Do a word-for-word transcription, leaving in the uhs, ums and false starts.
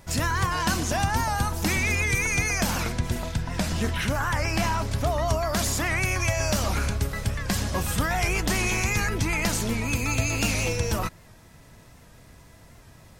Times of fear, you cry out for a savior, afraid the end is near.